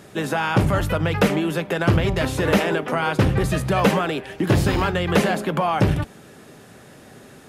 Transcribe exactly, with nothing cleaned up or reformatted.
First I make the music, then I made that shit an enterprise. This is dope money. You can say my name is Escobar.